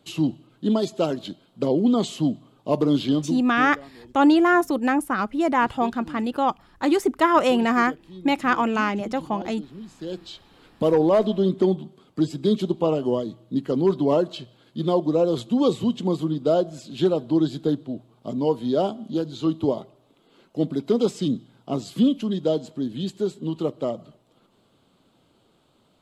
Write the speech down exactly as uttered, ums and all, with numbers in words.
Sul e mais tarde da Unasul abrangendo ขี่ม้าตอนนี้ล่าสุดนางสาวพิยดาทองคำพันธ์นี่ก็อายุสิบเก้าเองนะคะแม่ค้าออนไลน์เนี่ยเจ้าของไอ้ para o lado do então presidente do Paraguai Nicanor Duarte inaugurar as duas últimas unidades geradoras de Itaipu a nove A e a dezoito A completando assim as vinte unidades previstas no tratado